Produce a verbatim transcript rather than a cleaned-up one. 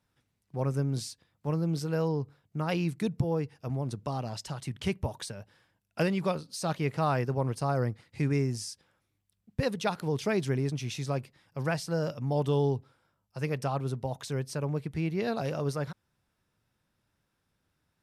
One of them's one of them's a little naive good boy, and one's a badass tattooed kickboxer. And then you've got Saki Akai, the one retiring, who is a bit of a jack of all trades, really, isn't she? She's like a wrestler, a model. I think her dad was a boxer, it said on Wikipedia. Like, I was like,